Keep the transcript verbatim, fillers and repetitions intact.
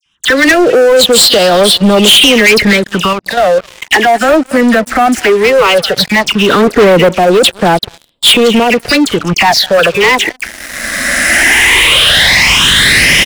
There were no oars or sails, no machinery to make the boat go, and although Glinda promptly realized it was meant to be operated by witchcraft, she was not acquainted with that sort of magic.